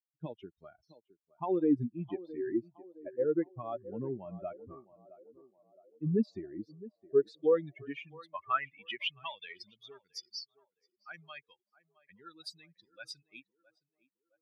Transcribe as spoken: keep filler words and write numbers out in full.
Culture Class, Holidays in Egypt series at Arabic Pod one oh one dot com. In this series, we're exploring the traditions behind Egyptian holidays and observances. I'm Michael, and you're listening to Lesson eight.